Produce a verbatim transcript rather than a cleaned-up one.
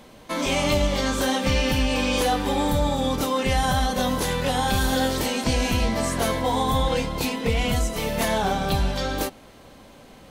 Не зови, я буду рядом каждый день с тобой и без тебя.